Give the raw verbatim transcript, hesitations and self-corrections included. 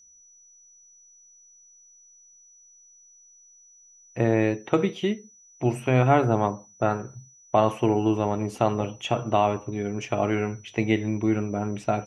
Ee, tabii ki Bursa'ya her zaman ben bana sorulduğu zaman insanları ça- davet ediyorum, çağırıyorum. İşte gelin buyurun ben misafir